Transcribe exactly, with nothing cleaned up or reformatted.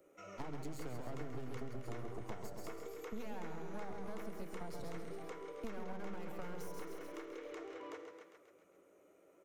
How to do so other than through the political process? Yeah, well, that's a good question. You know, one of my first